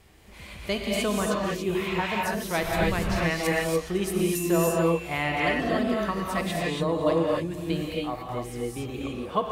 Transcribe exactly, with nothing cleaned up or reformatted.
Thank you so much. If you haven't subscribed to my channel, please do so, and let me know in the comment section below what you think of this video. Hope